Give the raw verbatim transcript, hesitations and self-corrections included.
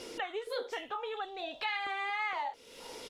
ในที่สุดฉันก็มีวันนี้แก